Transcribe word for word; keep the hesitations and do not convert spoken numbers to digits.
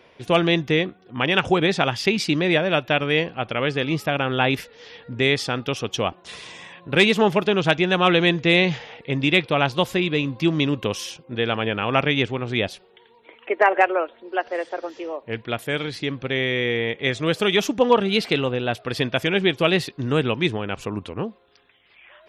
Textualmente, mañana jueves a las seis y media de la tarde a través del Instagram Live de Santos Ochoa. Reyes Monforte nos atiende amablemente en directo a las doce y veintiún minutos de la mañana. Hola Reyes, buenos días. ¿Qué tal, Carlos? Un placer estar contigo. El placer siempre es nuestro. Yo supongo, Reyes, que lo de las presentaciones virtuales no es lo mismo en absoluto, ¿no?